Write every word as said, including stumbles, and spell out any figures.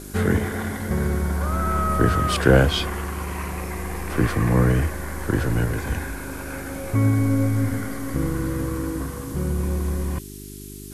Free. Free from stress. Free from worry. Free from everything.